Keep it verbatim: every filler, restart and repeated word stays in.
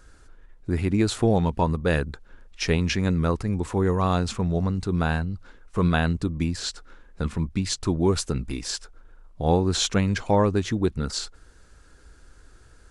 The hideous form upon the bed, changing and melting before your eyes from woman to man, from man to beast, and from beast to worse than beast, all this strange horror that you witness,